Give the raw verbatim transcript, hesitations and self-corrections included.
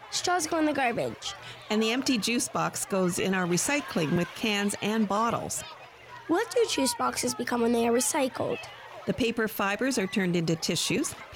Straws go in the garbage. And the empty juice box goes in our recycling with cans and bottles. What do juice boxes become when they are recycled? The paper fibers are turned into tissues.